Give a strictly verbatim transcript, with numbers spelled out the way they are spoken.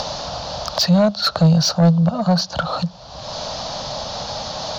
цыганская свадьба астрахань